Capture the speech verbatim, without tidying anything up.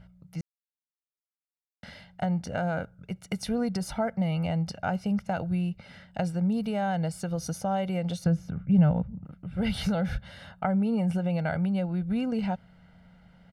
And uh, it's it's really disheartening. And I think that we, as the media and as civil society, and just as, you know, regular Armenians living in Armenia, we really have